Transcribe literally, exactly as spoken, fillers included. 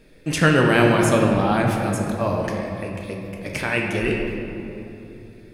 I turned around when I saw them live, and I was like, oh, okay, I, I, I kind of get it.